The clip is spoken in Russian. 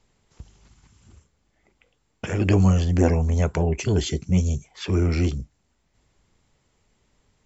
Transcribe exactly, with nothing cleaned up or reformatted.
Как думаешь, Сбер, у меня получилось отменить свою жизнь?